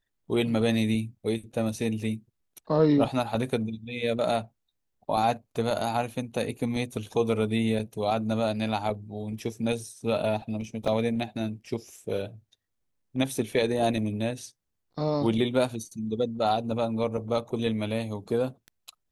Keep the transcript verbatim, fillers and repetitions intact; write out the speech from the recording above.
وايه المباني دي وايه التماثيل دي. ايوه. رحنا الحديقة الدولية بقى، وقعدت بقى عارف انت ايه كمية الخضرة ديت، وقعدنا بقى نلعب ونشوف ناس بقى احنا مش متعودين ان احنا نشوف آه، نفس الفئة دي يعني من الناس. اه. والليل بقى في السندباد بقى قعدنا بقى نجرب بقى كل الملاهي وكده.